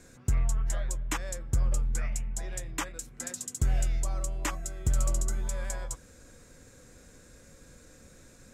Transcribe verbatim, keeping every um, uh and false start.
Drop a bag on the belt, it ain't in the splash. Man, bottom walking, you don't really have it.